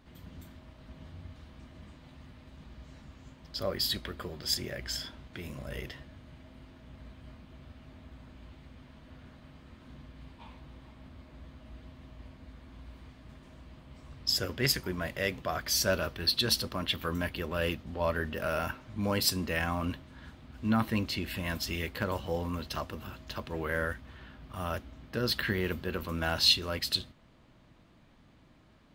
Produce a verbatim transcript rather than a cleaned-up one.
It's always super cool to see eggs being laid. So basically my egg box setup is just a bunch of vermiculite, watered, uh, moistened down, nothing too fancy. I cut a hole in the top of the Tupperware. Uh, it does create a bit of a mess. She likes to